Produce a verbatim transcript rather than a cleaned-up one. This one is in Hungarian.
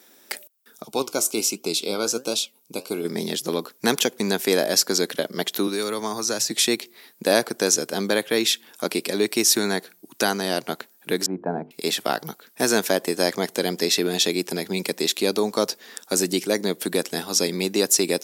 A podcast készítés élvezetes, de körülményes dolog. Nem csak mindenféle eszközökre, meg stúdióra van hozzá szükség, de elkötelezett emberekre is, akik előkészülnek, utána járnak, rögzítenek és vágnak. Ezen feltételek megteremtésében segítenek minket és kiadónkat, az egyik legnagyobb független hazai médiacéget,